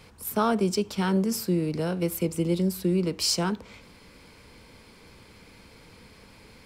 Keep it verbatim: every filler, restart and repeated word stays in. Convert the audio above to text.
Sadece kendi suyuyla ve sebzelerin suyuyla pişen